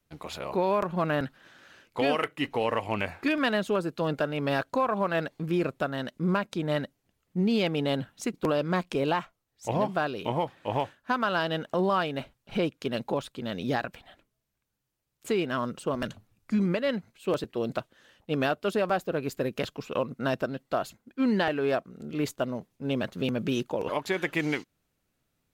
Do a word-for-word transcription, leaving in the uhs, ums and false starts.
Se on? Korhonen. Korkki Korhonen. Kymmenen suosituinta nimeä. Korhonen, Virtanen, Mäkinen, Nieminen. Sitten tulee Mäkelä sinne oho, väliin. Oho, oho. Hämäläinen, Laine, Heikkinen, Koskinen, Järvinen. Siinä on Suomen kymmenen suosituinta nimeä. Tosiaan Väestörekisterikeskus on näitä nyt taas ynnäily ja listannut nimet viime viikolla. Onko se jotenkin